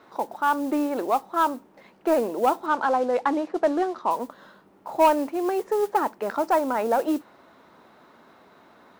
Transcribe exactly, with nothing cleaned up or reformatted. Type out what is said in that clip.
ของความดีหรือว่าความเก่งหรือว่าความอะไรเลยอันนี้คือเป็นเรื่องของคนที่ไม่ซื่อสัตย์แกเข้าใจไหมแล้วอี